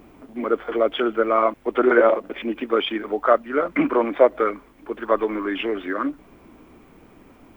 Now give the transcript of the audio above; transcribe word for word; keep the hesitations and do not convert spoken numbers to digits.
Mă refer la cel de la hotărârea definitivă și irrevocabilă pronunțată împotriva domnului George Ioan.